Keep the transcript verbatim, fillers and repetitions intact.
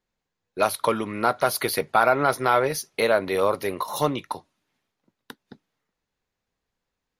Las columnatas que separan las naves eran de orden jónico.